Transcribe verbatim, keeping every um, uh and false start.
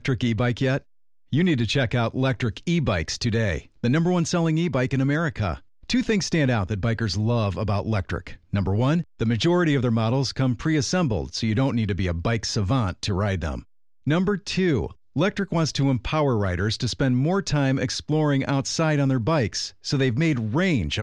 Electric e-bike yet? You need to check out Lectric e-bikes today, the number one selling e-bike in America. Two things stand out that bikers love about Lectric. Number one, the majority of their models come pre-assembled, so you don't need to be a bike savant to ride them. Number two, Lectric wants to empower riders to spend more time exploring outside on their bikes, so they've made range